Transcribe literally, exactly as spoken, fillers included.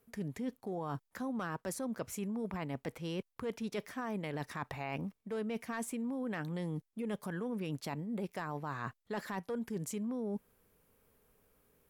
ถึงถือกลัวเข้ามาผสมกับสินหมู่ภายในประเทศเพื่อที่จะขายในราคาแพงโดยแม่ค้าสินหมู่นางหนึ่งอยู่นครหลวงเวียงจันทน์ได้กล่าวว่าราคาต้นทุนสินหมู่